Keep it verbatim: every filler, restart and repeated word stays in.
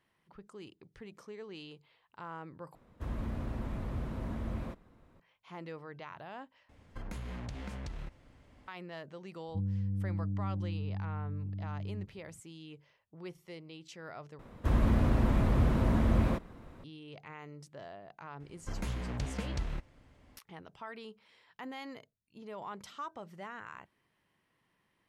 quickly, pretty clearly um, hand over data. The, the legal framework broadly um, uh, in the P R C with the nature of the and the um, institutions of the state and the party. And then, you know, on top of that,